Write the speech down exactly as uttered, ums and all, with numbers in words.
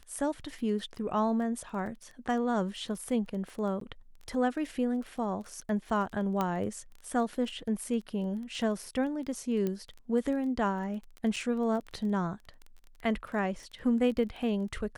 Self-diffused through all men's hearts, thy love shall sink and float, till every feeling false and thought unwise, selfish and seeking, shall sternly disused, wither and die, and shrivel up to naught. And Christ, whom they did hang twixt